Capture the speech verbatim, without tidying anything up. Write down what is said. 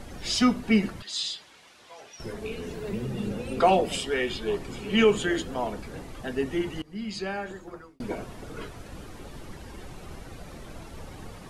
Soepiertjes. Kalfsvleeslepels. Heel zuist manneke. En dat deed hij niet zeggen, gewoon doen dat.